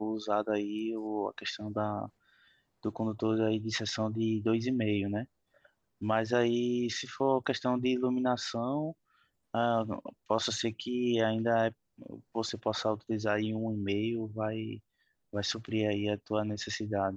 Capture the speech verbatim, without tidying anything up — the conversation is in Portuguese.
usado aí o, a questão da, do condutor aí de seção de dois e meio, né? Mas aí, se for questão de iluminação, ah, possa ser que ainda é, você possa utilizar aí um e meio, vai, vai suprir aí a tua necessidade.